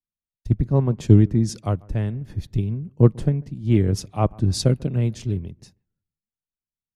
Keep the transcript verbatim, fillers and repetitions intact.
Typical maturities are ten, fifteen, or twenty years up to a certain age limit.